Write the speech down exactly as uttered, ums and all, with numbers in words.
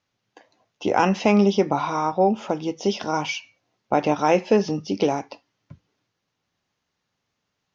Die anfängliche Behaarung verliert sich rasch, bei der Reife sind sie glatt.